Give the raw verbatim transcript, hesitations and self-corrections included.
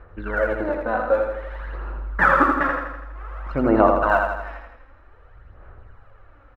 or anything like that, but certainly help that.